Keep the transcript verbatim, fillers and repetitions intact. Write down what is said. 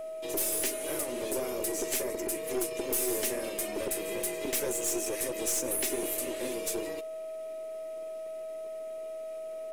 I don't know why I was attracted to you, but you are now in love with me. Your presence is a heaven sent gift, you angel.